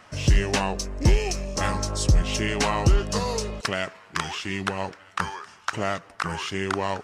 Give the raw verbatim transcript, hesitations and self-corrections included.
She walk, bounce when she walk, clap when she walk, clap when she walk.